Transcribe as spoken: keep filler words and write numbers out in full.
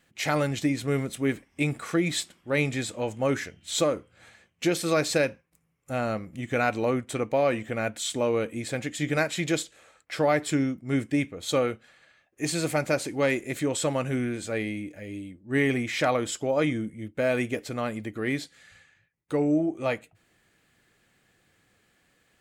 challenge these movements with increased ranges of motion. So, just as I said, um, you can add load to the bar, you can add slower eccentrics, you can actually just try to move deeper. So, this is a fantastic way if you're someone who's a, a really shallow squatter, you, you barely get to ninety degrees, go like